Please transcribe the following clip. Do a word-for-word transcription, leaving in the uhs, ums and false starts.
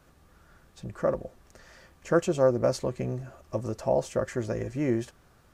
It's incredible. Churches are the best looking of the tall structures they have used,